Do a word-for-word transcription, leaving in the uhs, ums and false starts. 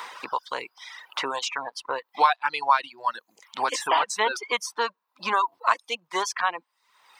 people play two instruments. But why? I mean, why do you want it? What's it's the, what's vintage, the? It's the you know. I think this kind of